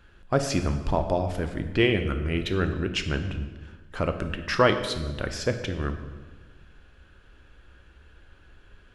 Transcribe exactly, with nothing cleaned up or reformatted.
I see them pop off every day in the Major and Richmond and cut up into tripes in the dissecting room.